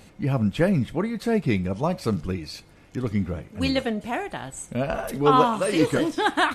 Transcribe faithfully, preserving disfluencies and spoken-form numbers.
You haven't changed. What are you taking? I'd like some, please. You're looking great. We anyway. live in paradise. Uh, well, oh. there you go.